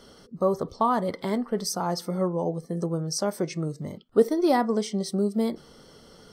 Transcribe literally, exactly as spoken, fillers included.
both applauded and criticized for her role within the women's suffrage movement. Within the abolitionist movement,